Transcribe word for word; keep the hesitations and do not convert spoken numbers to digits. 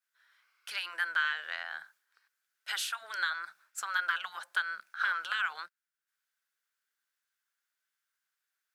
kring den där personen som den där låten handlar om.